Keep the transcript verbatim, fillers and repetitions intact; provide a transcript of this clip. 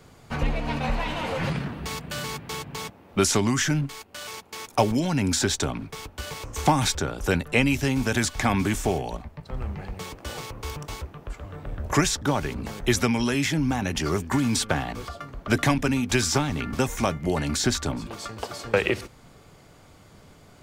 The solution? A warning system, faster than anything that has come before. Chris Godding is the Malaysian manager of Greenspan, the company designing the flood warning system. If